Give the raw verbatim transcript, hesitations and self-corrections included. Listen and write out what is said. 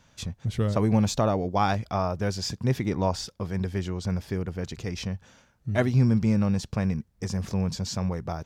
That's right. So we want to start out with why uh, there's a significant loss of individuals in the field of education. Mm-hmm. Every human being on this planet is influenced in some way by